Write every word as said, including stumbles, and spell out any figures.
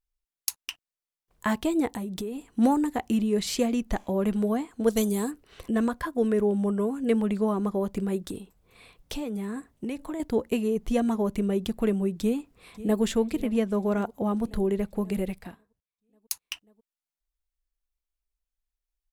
Akenya aingĩ monaga irio cia rita o rĩmwe mũthenya na makagũmĩrwo mũno nĩ mũrigo wa magoti maingĩ. Kenya nĩ ĩkoretwo ĩgĩtia magoti maingĩ kũrĩ mũingĩ na gũcũngĩrĩria thogora wa mũtũrĩre kuongerereka.